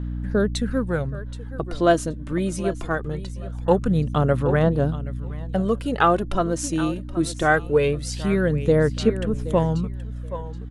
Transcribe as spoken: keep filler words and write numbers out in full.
her to her room, a pleasant, breezy apartment opening on a veranda and looking out upon the sea, whose dark waves here and there tipped with foam